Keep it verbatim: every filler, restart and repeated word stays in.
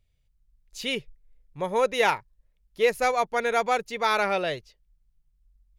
छी! महोदया, केशव अपन रबर चिबा रहल अछि।